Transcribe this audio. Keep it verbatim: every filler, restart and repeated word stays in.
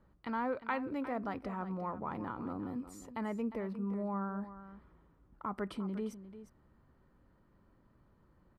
And I, I think I'd like to have more why not moments. And I think there's more opportunities